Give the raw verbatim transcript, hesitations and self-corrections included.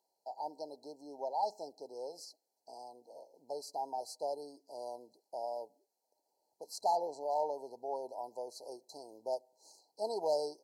I'm going to give you what I think it is, and uh, based on my study, and uh, but scholars are all over the board on verse eighteen. But anyway,